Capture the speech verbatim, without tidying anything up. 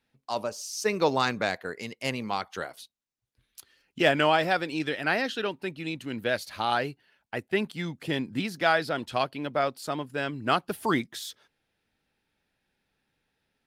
of a single linebacker in any mock drafts. Yeah, no, I haven't either. And I actually don't think you need to invest high. I think you can, these guys I'm talking about, some of them, not the freaks,